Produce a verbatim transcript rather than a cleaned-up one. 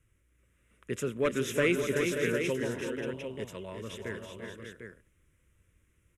It says, what does faith? It's a spiritual law. It's a law of the Spirit.